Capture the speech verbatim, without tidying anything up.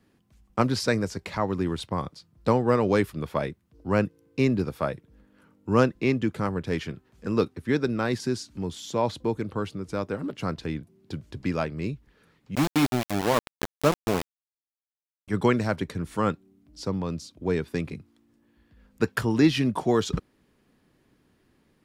I'm just saying that's a cowardly response. Don't run away from the fight. Run into the fight. Run into confrontation. And look, if you're the nicest, most soft-spoken person that's out there, I'm not trying to tell you to, to be like me. You be who you are. At some point, you're going to have to confront someone's way of thinking. The collision course of